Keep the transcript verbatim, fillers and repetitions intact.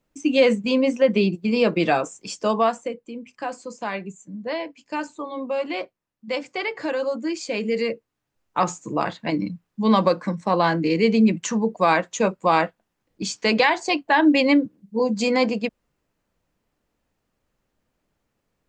gezdiğimizle de ilgili ya biraz. İşte o bahsettiğim Picasso sergisinde Picasso'nun böyle deftere karaladığı şeyleri astılar. Hani buna bakın falan diye. Dediğim gibi çubuk var, çöp var. İşte gerçekten benim bu Cinali gibi